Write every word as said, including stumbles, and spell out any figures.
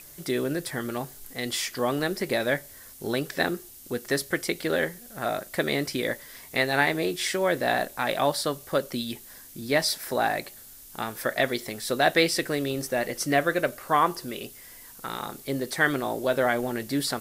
do in the terminal and strung them together, linked them with this particular uh, command here, and then I made sure that I also put the yes flag um, for everything. So that basically means that it's never going to prompt me um, in the terminal whether I want to do something